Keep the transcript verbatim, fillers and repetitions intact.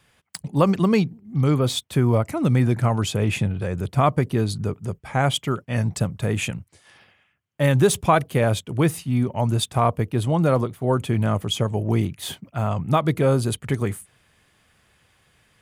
Let me let me move us to uh, kind of the meat of the conversation today. The topic is the the pastor and temptation. And this podcast with you on this topic is one that I look forward to now for several weeks. Um, not because it's particularly